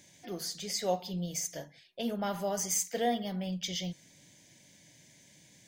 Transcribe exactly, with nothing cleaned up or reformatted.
disse o alquimista, em uma voz estranhamente gentil.